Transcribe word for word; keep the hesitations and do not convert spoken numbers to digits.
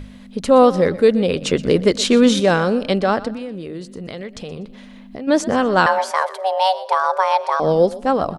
He told her good-naturedly that she was young and ought to be amused and entertained, and must not allow herself to be made dull by a dull old fellow.